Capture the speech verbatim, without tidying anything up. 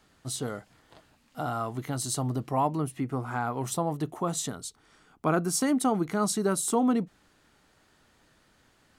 answer. Uh, we can see some of the problems people have or some of the questions. But at the same time, we can see that so many